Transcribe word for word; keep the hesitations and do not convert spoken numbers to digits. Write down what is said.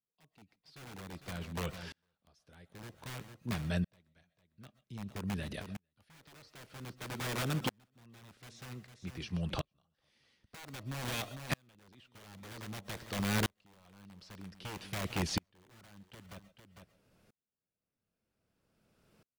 akik szolidaritásból a sztrájkolókkal nem mentek be. Na, ilyenkor mi legyen? A fiatal osztályfőnök pedig arra nem tud mit mondani, feszeng, mit is mondhatna. Pár nap múlva elmegy az iskolába az a matek tanár, aki a lányom szerint két felkészítő órán többet, többet